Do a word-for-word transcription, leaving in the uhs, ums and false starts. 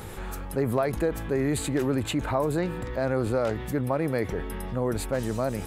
They've liked it. They used to get really cheap housing, and it was a good money maker. Nowhere to spend your money.